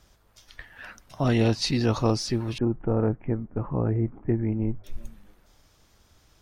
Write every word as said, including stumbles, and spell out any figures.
آیا چیز خاصی وجود دارد که بخواهید ببینید؟